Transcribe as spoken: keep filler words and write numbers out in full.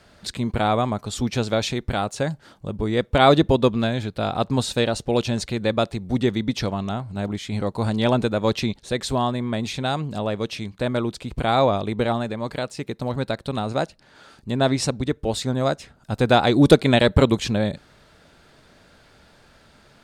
ľudským právam ako súčasť vašej práce, lebo je pravdepodobné, že tá atmosféra spoločenskej debaty bude vybičovaná v najbližších rokoch a nielen teda voči sexuálnym menšinám, ale aj voči téme ľudských práv a liberálnej demokracie, keď to môžeme takto nazvať. Nenávisť sa bude posilňovať a teda aj útoky na reprodukčné